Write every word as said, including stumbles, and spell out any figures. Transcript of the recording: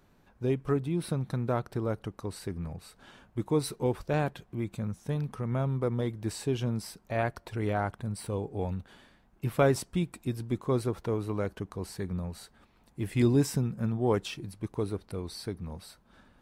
They produce and conduct electrical signals. Because of that, we can think, remember, make decisions, act, react, and so on. If I speak, it's because of those electrical signals. If you listen and watch, it's because of those signals.